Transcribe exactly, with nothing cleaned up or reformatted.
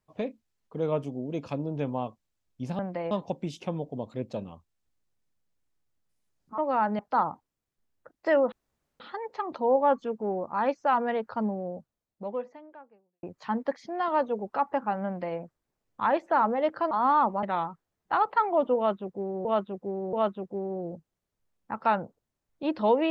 카페? 그래가지고 우리 갔는데 막 이상한 근데 커피 시켜 먹고 막 그랬잖아. 그거가 아니었다. 그때 우리 한창 더워가지고 아이스 아메리카노 먹을 생각에 우리 잔뜩 신나가지고 카페 갔는데 아이스 아메리카노 아 맞아 따뜻한 거 줘가지고 가지고 가지고 약간 이 더위